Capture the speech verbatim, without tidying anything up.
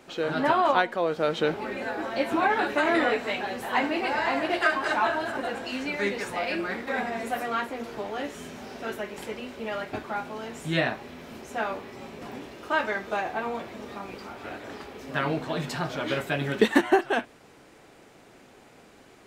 No. I call her Tasha. It's more of a family thing. I made it I made it Acropolis because it's easier to say. It's like my last name's Polis, so it's like a city, you know, like Acropolis. Yeah. So clever, but I don't want people to call me Tasha. Then I won't call you Tasha. I've been offending her the entire time.